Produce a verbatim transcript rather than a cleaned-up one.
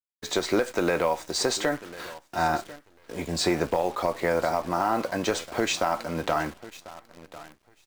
just lift the lid off the cistern. Uh, you can see the ball cock here that I have in my hand, and just push that in the down.